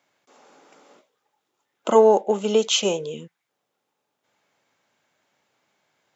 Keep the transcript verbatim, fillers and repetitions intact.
про увеличение